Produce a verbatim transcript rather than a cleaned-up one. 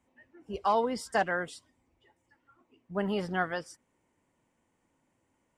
He always stutters when he is nervous.